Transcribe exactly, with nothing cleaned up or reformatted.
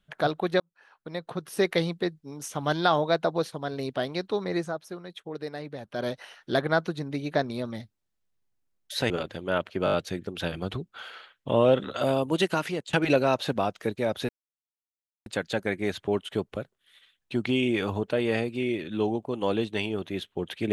कल को जब उन्हें खुद से कहीं पे संभलना होगा तब वो संभल नहीं पाएंगे, तो मेरे हिसाब से उन्हें छोड़ देना ही बेहतर है। लगना तो जिंदगी का नियम है। सही बात है, मैं आपकी बात से एकदम सहमत हूँ। और अ, मुझे काफी अच्छा भी लगा आपसे बात करके, आपसे चर्चा करके स्पोर्ट्स के ऊपर। क्योंकि होता यह है कि लोगों को नॉलेज नहीं होती स्पोर्ट्स की,